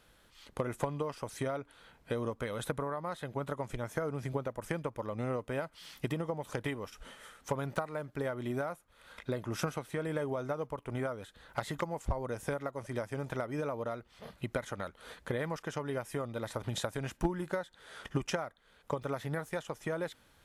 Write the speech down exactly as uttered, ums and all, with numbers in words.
por el Fondo Social Europeo. Este programa se encuentra cofinanciado en un cincuenta por ciento por la Unión Europea y tiene como objetivos fomentar la empleabilidad, la inclusión social y la igualdad de oportunidades, así como favorecer la conciliación entre la vida laboral y personal. Creemos que es obligación de las administraciones públicas luchar contra las inercias sociales